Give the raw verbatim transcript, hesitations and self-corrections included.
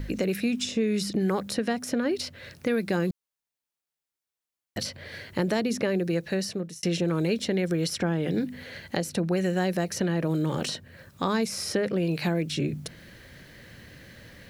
that if you choose not to vaccinate, there are going to and that is going to be a personal decision on each and every Australian as to whether they vaccinate or not. I certainly encourage you.